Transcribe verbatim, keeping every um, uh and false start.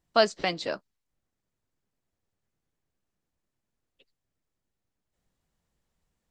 First bencher.